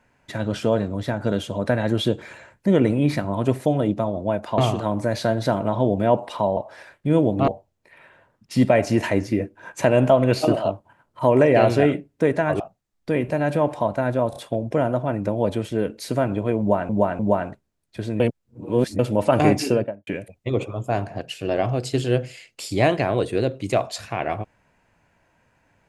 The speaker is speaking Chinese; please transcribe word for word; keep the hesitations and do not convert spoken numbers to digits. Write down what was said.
下课十二点钟下课的时候，大家就是那个铃一响，然后就疯了一般往外跑。食啊堂在山上，然后我们要跑，因为我们有几百级台阶才能到那个食堂，好累啊！天哪，所以对大家就好了，对大家就要跑，大家就要冲，不然的话，你等会就是吃饭你就会晚晚晚，就是没没有什么饭可以吃的感觉。没有什么饭可吃了。然后其实体验感我觉得比较差。然后